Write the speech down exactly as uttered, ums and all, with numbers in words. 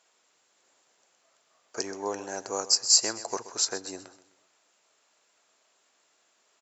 привольная двадцать семь корпус один